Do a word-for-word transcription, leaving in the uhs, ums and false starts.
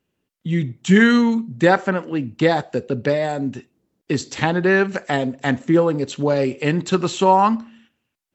you do definitely get that the band is tentative and, and feeling its way into the song.